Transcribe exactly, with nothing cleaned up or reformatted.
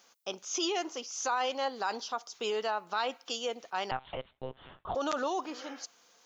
entziehen sich seine Landschaftsbilder weitgehend einer festen chronologischen